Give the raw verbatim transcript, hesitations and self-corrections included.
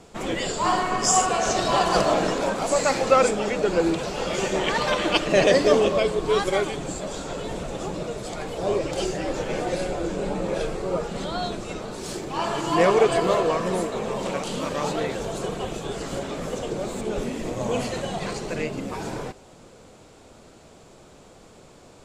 А вот так удары не видно, наверное. Вот так вот дрожит. Я вроде мало ворнул. Равный.